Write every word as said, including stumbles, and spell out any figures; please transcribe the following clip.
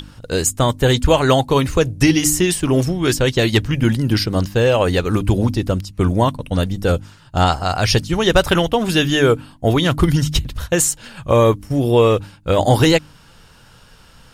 Euh, c'est un territoire, là encore une fois, délaissé selon vous. C'est vrai qu'il y a, il y a plus de lignes de chemin de fer. Il y a, l'autoroute est un petit peu loin quand on habite à, à, à Châtillon. Il y a pas très longtemps, vous aviez euh, envoyé un communiqué de presse euh, pour euh, en réaction.